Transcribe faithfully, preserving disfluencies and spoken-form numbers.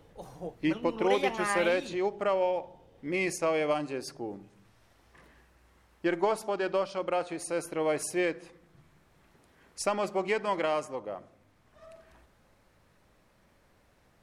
I potrudit ću se reći upravo misao evanđelsku. Jer Gospod je došao, braćo i sestre, u ovaj svijet samo zbog jednog razloga.